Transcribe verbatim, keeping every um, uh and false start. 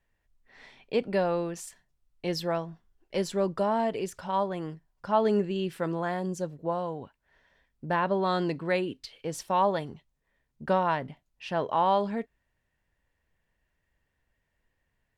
It goes, Israel, Israel, God is calling, calling thee from lands of woe. Babylon the Great is falling. God shall all her